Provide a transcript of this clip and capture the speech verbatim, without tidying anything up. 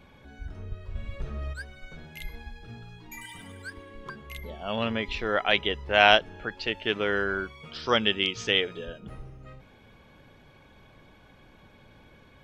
Yeah, I want to make sure I get that particular Trinity saved in.